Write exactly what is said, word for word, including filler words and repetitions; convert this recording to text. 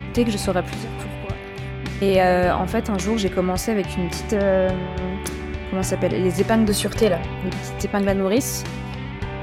que je saurais plus dire pourquoi. Et euh, en fait, un jour, j'ai commencé avec une petite... Euh, comment ça s'appelle ? Les épingles de sûreté, là. Les petites épingles à nourrice.